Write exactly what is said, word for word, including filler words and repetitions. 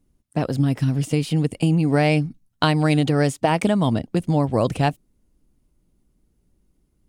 That was my conversation with Amy Ray. I'm Raina Douris, back in a moment with more World Cafe.